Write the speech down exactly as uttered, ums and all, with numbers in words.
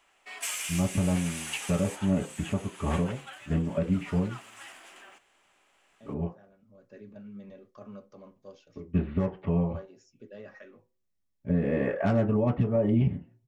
مثلا درسنا اكتشاف الكهرباء لأنه قديم شوية. ايوه و- فعلا، هو تقريبا من القرن التمنتاشر. بالظبط اه. كويس، بداية حلوة. آه، أنا دلوقتي بقى إيه،